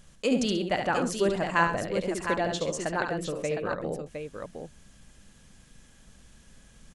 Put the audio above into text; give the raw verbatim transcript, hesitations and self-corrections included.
Indeed, that downs would have happened if his credentials had not been so favorable.